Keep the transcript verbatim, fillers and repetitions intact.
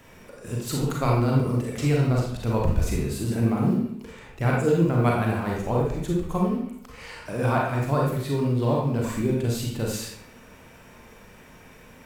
zurückwandern und erklären, was mit der Robbe passiert ist. Es ist ein Mann, der hat irgendwann mal eine H I V-Infektion bekommen. H I V-Infektionen sorgen dafür, dass sich das